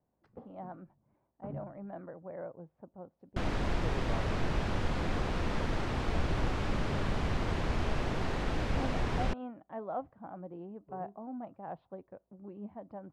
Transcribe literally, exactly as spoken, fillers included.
p m I don't remember where it was supposed to be. I mean, I love comedy, but oh my gosh, like we had done